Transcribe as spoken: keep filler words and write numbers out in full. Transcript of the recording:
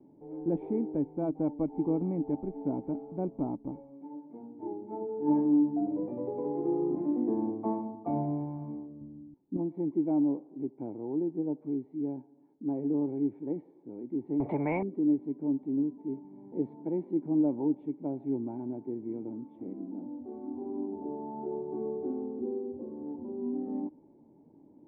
La scelta è stata particolarmente apprezzata dal Papa. Non sentivamo le parole della poesia, ma il loro riflesso ed i sentimenti nei suoi contenuti espressi con la voce quasi umana del violoncello.